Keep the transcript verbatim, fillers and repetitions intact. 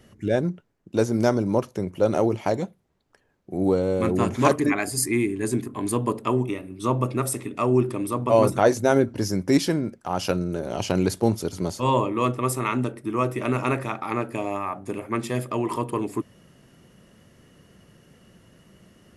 بلان. لازم نعمل ماركتنج بلان اول حاجه و... ما انت هتماركت ونحدد. على اساس ايه؟ لازم تبقى مظبط، او يعني مظبط نفسك الاول كمظبط اه، انت مثلا. عايز نعمل برزنتيشن عشان عشان السبونسرز مثلا. اه، اللي هو انت مثلا عندك دلوقتي، انا انا ك انا كعبد الرحمن شايف اول خطوه المفروض